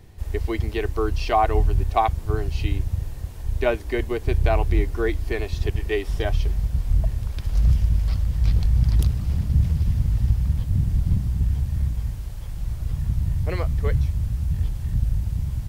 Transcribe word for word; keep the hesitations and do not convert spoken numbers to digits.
if we can get a bird shot over the top of her and she does good with it, that'll be a great finish to today's session. Put him up, Twitch.